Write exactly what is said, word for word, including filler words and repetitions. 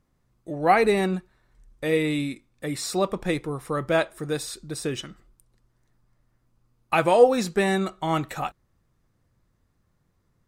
write in a a slip of paper for a bet for this decision. I've always been on cut.